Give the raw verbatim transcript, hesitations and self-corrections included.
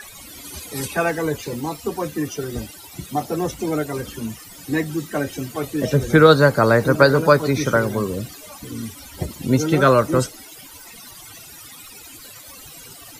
সেরা কালেকশন মাত্র পঁয়ত্রিশশো টাকা, মাত্র নষ্ট করা কালেকশন, মেঘদূত কালেকশন পঁয়ত্রিশশো। এটা ফিরোজা কালার, এটার প্রাইস পঁয়ত্রিশশো টাকা পড়বে। মিষ্টি কালারটা